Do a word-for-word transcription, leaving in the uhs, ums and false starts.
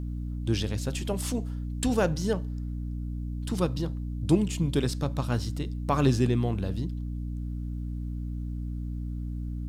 de gérer ça, tu t'en fous, tout va bien, tout va bien. Donc tu ne te laisses pas parasiter par les éléments de la vie.